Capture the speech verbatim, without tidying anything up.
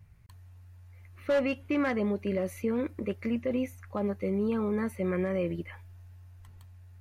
Fue víctima de mutilación de clítoris cuando tenía una semana de vida.